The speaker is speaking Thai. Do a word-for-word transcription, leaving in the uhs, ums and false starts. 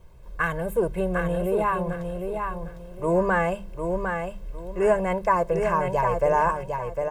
อ่านหนังสือพิมพ์วันนี้หรือยังวันนี้หรือยังรู้ไหมรู้ไหมเรื่องนั้นกลายเป็นข่าวใหญ่ไปแล้ว